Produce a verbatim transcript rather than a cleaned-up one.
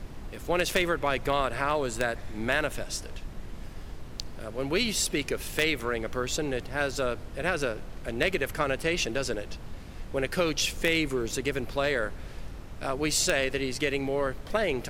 If one is favored by God, how is that manifested? Uh, when we speak of favoring a person, it has a it has a, a negative connotation, doesn't it? When a coach favors a given player, uh, we say that he's getting more playing